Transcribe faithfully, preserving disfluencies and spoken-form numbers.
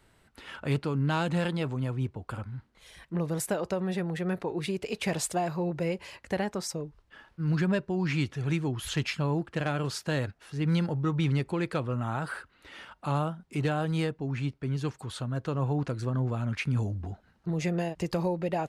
A je to nádherně vonavý pokrm. Mluvil jste o tom, že můžeme použít i čerstvé houby. Které to jsou? Můžeme použít hlívou střečnou, která roste v zimním období v několika vlnách, a ideálně je použít penězovku sametanohou, takzvanou vánoční houbu. Můžeme tyto houby dát